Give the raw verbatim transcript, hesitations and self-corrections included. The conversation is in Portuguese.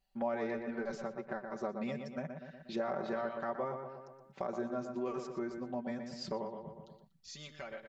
mora aí aniversário de casamento, né? Já, já acaba fazendo as duas coisas no momento só. Sim, cara.